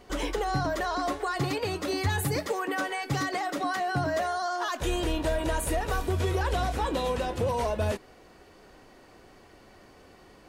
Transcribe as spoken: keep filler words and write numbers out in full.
No, no, kwa nini kila siku nionekane poyoyo? Akili ndo inasema kupigana kama unapoa bali